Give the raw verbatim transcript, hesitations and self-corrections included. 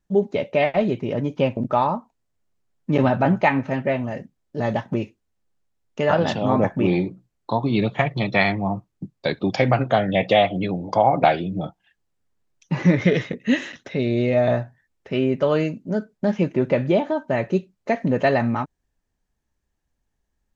bún chả cá gì thì ở Nha Trang cũng có, nhưng mà bánh căn Phan Rang là là đặc biệt, cái đó Tại là sao ngon đặc đặc biệt. biệt? Có cái gì nó khác Nha Trang không? Tại tôi thấy bánh căn Nha Trang hình như cũng có đầy mà. thì ờ, thì tôi nó nó theo kiểu cảm giác á, và cái cách người ta làm mắm